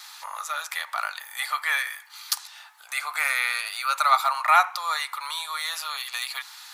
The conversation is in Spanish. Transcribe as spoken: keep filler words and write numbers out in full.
No, ¿sabes qué? Párale. Dijo que, dijo que iba a trabajar un rato ahí conmigo y eso, y le dije...